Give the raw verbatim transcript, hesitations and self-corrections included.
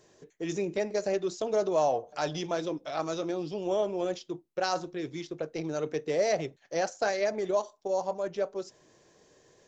Eles entendem que essa redução gradual, ali mais ou, mais ou menos um ano antes do prazo previsto para terminar o P T R, essa é a melhor forma de aproximar